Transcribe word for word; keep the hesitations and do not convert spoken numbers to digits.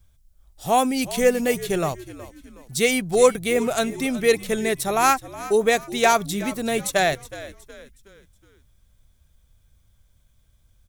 हम ई खेल नहि खेलब। जे ई बोर्ड गेम अन्तिम बेर खेलने छलाह ओ व्यक्ति आब जीवित नहि छथि।